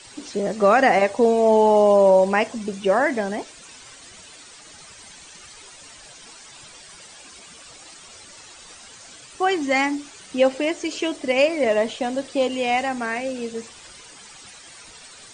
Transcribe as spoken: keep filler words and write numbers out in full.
Agora é com o Michael B. Jordan, né? Pois é. E eu fui assistir o trailer achando que ele era mais